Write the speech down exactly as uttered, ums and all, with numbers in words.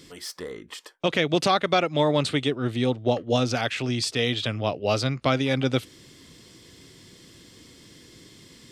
staged. Okay, we'll talk about it more once we get revealed what was actually staged and what wasn't by the end of the